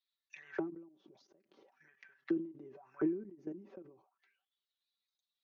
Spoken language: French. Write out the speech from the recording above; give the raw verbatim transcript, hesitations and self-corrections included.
Les vins blancs sont secs mais peuvent donner des vins moelleux les années favorables.